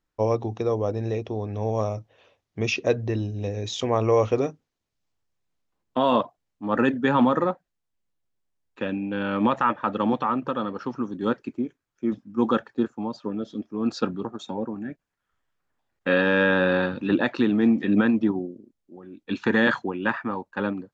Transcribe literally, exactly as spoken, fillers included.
بواجهه كده، وبعدين لقيته ان هو مش قد ال- السمعة اللي هو واخدها. اه، مريت بيها مرة. كان آه، مطعم حضرموت عنتر، انا بشوف له فيديوهات كتير، في بلوجر كتير في مصر وناس انفلونسر بيروحوا يصوروا هناك آه للاكل المن- المندي و- والفراخ واللحمة والكلام ده.